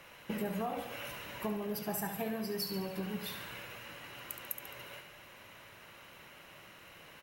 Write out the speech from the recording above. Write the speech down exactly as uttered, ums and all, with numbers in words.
terror como los pasajeros de su autobús.